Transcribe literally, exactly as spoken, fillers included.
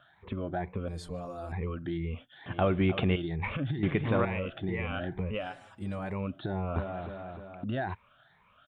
to go back to Venezuela, it would be I would be a Canadian. You could tell right. I was Canadian, yeah. right? But yeah. you know, I don't. Uh, uh, yeah.